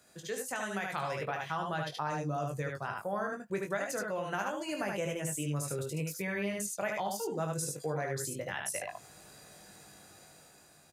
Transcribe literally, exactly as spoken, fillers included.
was just telling my colleague about how much I love their platform. With Red Circle, not only am I getting a seamless hosting experience, but I also love the support I receive in ad sale.